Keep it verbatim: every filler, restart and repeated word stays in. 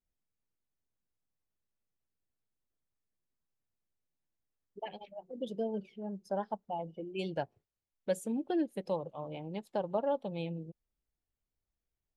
لا انا ما بحبش جو الخيام بصراحه بتاع بالليل ده. بس ممكن الفطار اه يعني نفطر بره تمام.